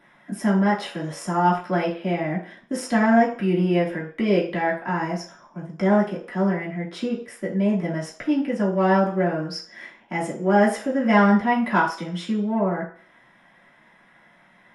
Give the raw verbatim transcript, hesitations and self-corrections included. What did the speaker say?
So much for the soft, light hair, the star-like beauty of her big, dark eyes, or the delicate color in her cheeks that made them as pink as a wild rose, as it was for the Valentine costume she wore.